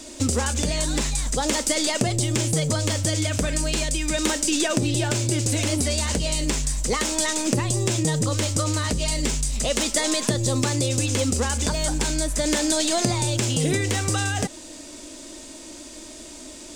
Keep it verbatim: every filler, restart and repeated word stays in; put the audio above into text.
problem. One go tell your bedroom, me say one go tell your friend we are the remedy, yeah, we have the thing. Me say again, long long time me not come, me come again. Every time me touch on the rhythm problem. I understand, I know you like it. Hear them ball.